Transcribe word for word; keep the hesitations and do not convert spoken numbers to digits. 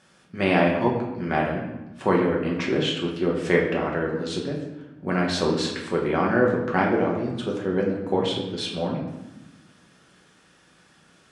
May I hope, madam, for your interest with your fair daughter Elizabeth, when I solicit for the honor of a private audience with her in the course of this morning?